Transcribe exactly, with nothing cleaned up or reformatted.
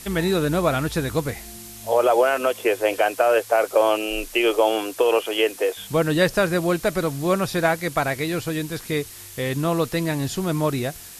Bienvenido de nuevo a la noche de COPE. Hola, buenas noches. Encantado de estar contigo y con todos los oyentes. Bueno, ya estás de vuelta, pero bueno será que para aquellos oyentes que eh, no lo tengan en su memoria,